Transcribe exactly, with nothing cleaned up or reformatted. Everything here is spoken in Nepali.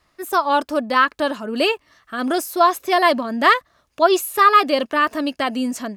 अधिकांश अर्थो डाक्टरहरूले हाम्रो स्वास्थ्यलाई भन्दा पैसालाई धेर प्राथमिकता दिन्छन्।